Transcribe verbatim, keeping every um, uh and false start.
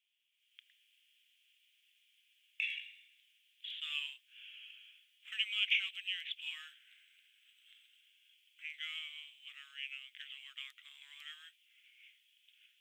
So, pretty much open your Explorer and go whatever, you know, gears of war dot com or whatever.